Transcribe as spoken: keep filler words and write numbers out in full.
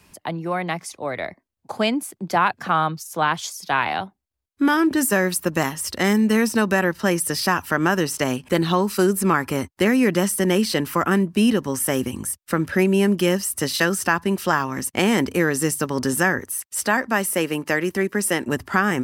on your next order. Quince.com slash style. Mom deserves the best, and there's no better place to shop for Mother's Day than Whole Foods Market. They're your destination for unbeatable savings, from premium gifts to show-stopping flowers and irresistible desserts. Start by saving thirty-three percent with Prime